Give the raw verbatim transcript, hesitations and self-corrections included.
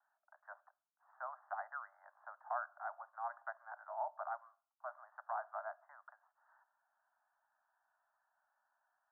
just so cidery and so tart. I was not expecting that at all, but I'm pleasantly surprised by that too, because